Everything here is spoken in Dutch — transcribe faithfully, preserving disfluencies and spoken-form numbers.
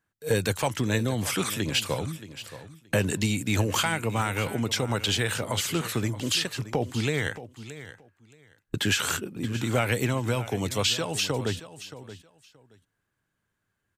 Uh, er kwam toen een enorme vluchtelingenstroom. En die, die Hongaren waren, om het zo maar te zeggen, als vluchteling ontzettend populair. Het is, die waren enorm welkom. Het was zelfs zo dat